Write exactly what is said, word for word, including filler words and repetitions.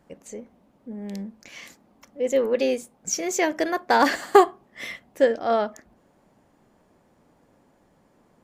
그치? 음, 이제 우리 쉬는 시간 끝났다. 저, 어,